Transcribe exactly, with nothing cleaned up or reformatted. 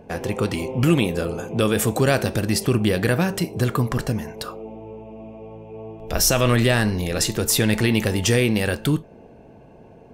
psichiatrico di Blue Meadow, dove fu curata per disturbi aggravati del comportamento. Passavano gli anni e la situazione clinica di Jane era tutta